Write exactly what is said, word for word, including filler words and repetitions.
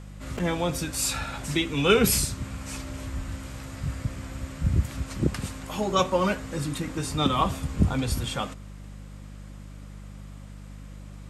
And once it's beaten loose, hold up on it as you take this nut off. I missed the shot.